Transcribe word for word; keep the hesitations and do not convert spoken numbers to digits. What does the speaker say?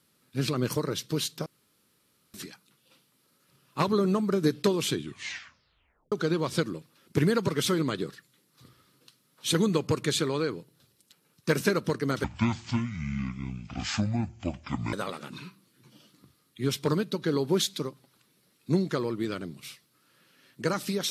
Es la mejor respuesta. Hablo en nombre de todos ellos. Creo que debo hacerlo. Primero, porque soy el mayor. Segundo, porque se lo debo. Tercero, porque me apetece y, en resumen, porque me da la gana. Y os prometo que lo vuestro nunca lo olvidaremos. Gracias.